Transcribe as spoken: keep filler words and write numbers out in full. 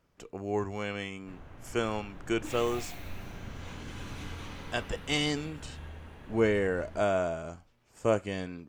award-winning film Goodfellas. At the end, where uh, fucking